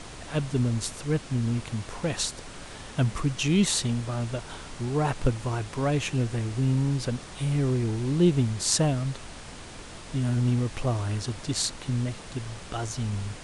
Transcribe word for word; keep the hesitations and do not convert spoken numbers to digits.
abdomens threateningly compressed, and producing by the rapid vibration of their wings an aerial living sound, the only reply is a disconnected buzzing